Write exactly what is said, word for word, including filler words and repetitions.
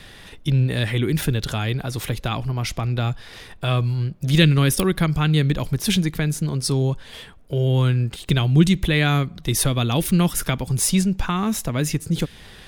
in äh, Halo Infinite rein, also vielleicht da auch nochmal spannender. Ähm, wieder eine neue Story-Kampagne, mit, auch mit Zwischensequenzen und so. Und genau, Multiplayer, die Server laufen noch. Es gab auch einen Season Pass, da weiß ich jetzt nicht, ob